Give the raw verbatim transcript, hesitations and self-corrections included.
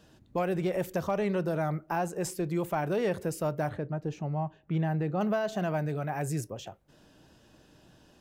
بار دیگه افتخار این رو دارم از استودیو فردای اقتصاد در خدمت شما بینندگان و شنوندگان عزیز باشم.